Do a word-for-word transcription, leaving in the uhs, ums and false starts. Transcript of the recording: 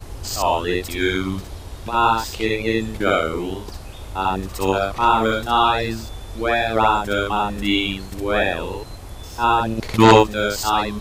Solitude, basking in gold, and to a paradise where Adam and Eve dwell, and of the time